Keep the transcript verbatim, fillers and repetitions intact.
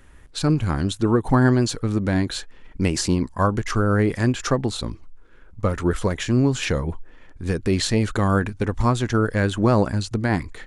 Sometimes the requirements of the banks may seem arbitrary and troublesome, but reflection will show that they safeguard the depositor as well as the bank.